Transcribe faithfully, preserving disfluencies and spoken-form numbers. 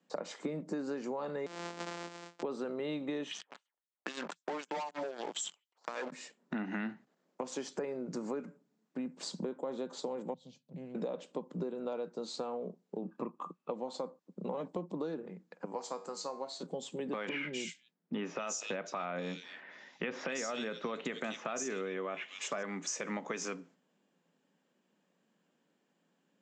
às quintas, a Joana ia com as amigas depois do almoço, sabes? Uhum. Vocês têm de ver e perceber quais é que são as vossas prioridades para poderem dar atenção, porque a vossa, não é para poderem, a vossa atenção vai ser consumida pois, por minutos. Exato, é pá, eu sei, sim, olha, estou aqui a pensar, eu, eu acho que isto vai ser uma coisa